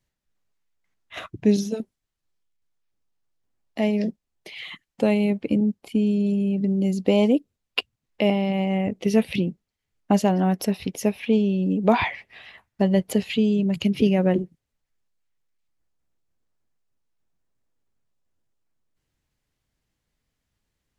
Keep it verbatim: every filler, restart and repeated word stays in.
بالظبط. ايوه. طيب انتي بالنسبة لك، آه تسافري مثلا، لو تسافري تسافري بحر ولا تسافري مكان فيه جبل؟